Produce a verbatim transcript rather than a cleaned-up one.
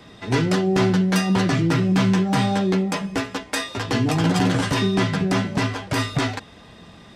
Om Namah Jivendraya Namaste